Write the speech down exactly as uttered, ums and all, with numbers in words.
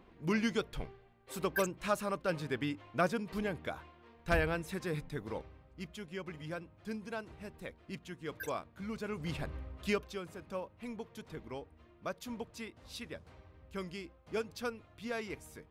물류교통, 수도권 타 산업단지 대비 낮은 분양가, 다양한 세제 혜택으로 입주기업을 위한 든든한 혜택, 입주기업과 근로자를 위한 기업지원센터 행복주택으로 맞춤복지 실현. 경기 연천 비아이엑스